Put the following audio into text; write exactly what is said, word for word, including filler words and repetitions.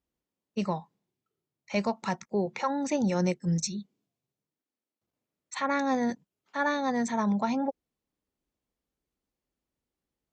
이거. 백억 받고 평생 연애 금지. 사랑하는, 사랑하는 사람과 행복,